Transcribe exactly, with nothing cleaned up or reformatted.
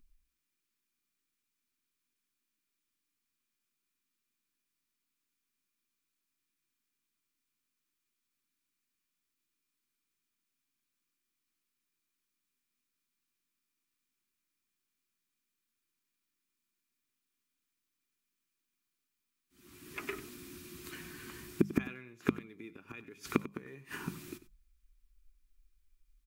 This pattern is going to be the hydroscope.